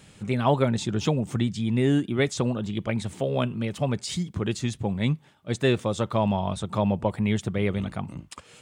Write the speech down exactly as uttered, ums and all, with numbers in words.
Det er en afgørende situation, fordi de er nede i red zone, og de kan bringe sig foran, men jeg tror med ti på det tidspunkt, ikke? Og i stedet for, så kommer, så kommer Buccaneers tilbage og vinder kampen.